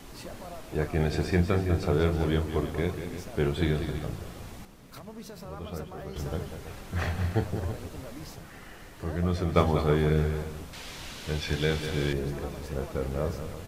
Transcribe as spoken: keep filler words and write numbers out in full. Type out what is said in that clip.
y a quienes se sientan sin saber muy bien por qué, pero siguen sentando. ¿Vosotros sabéis por qué sentáis? ¿Por qué nos sentamos ahí en, en silencio y en la eternidad?